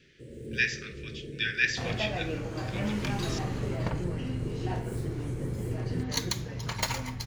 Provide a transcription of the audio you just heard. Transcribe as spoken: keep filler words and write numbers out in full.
Less unfortunate, they are less fortunate consequences.